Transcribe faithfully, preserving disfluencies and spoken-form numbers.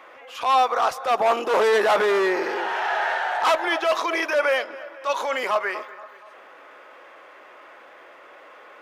সব রাস্তা বন্ধ হয়ে যাবে। আপনি যখনই দেবেন তখনই হবে।